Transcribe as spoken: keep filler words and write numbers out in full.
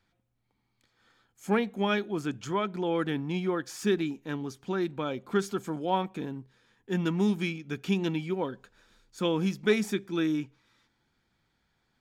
Frank White was a drug lord in New York City and was played by Christopher Walken in the movie The King of New York. So he's basically